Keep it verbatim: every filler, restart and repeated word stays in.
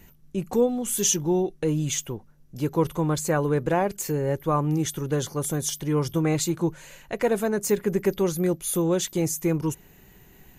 E como se chegou a isto? De acordo com Marcelo Ebrard, atual Ministro das Relações Exteriores do México, a caravana de cerca de catorze mil pessoas que em setembro